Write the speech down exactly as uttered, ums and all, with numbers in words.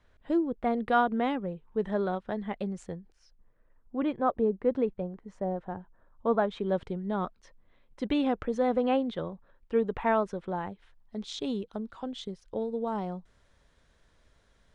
Who would then guard Mary with her love and her innocence? Would it not be a goodly thing to serve her, although she loved him not, to be her preserving angel through the perils of life, and she unconscious all the while?